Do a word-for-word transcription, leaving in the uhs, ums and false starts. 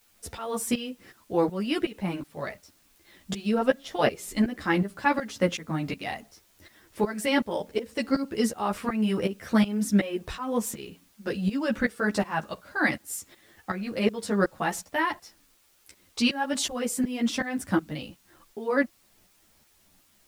policy, or will you be paying for it? Do you have a choice in the kind of coverage that you're going to get? For example, if the group is offering you a claims-made policy, but you would prefer to have occurrence, are you able to request that? Do you have a choice in the insurance company, or